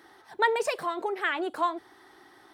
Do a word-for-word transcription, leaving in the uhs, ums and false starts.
มันไม่ใช่ของคุณหายนี่ของ